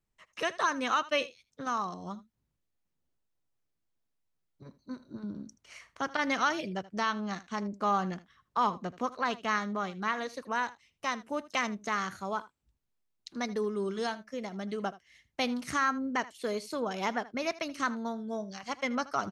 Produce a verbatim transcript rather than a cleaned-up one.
ก็ตอนเนี้ยอ้อไปหรออืมอืมอืมเพราะตอนเนี้ยอ้อเห็นแบบดังอ่ะพันกรอ่ะออกแบบพวกรายการบ่อยมากแล้วรู้สึกว่าการพูดการจาเขาอ่ะมันดูรู้เรื่องขึ้นอ่ะมันดูแบบเป็นคำแบบสวยๆอ่ะแบบไม่ได้เป็นคำงงๆอ่ะถ้าเป็นเมื่อก่อน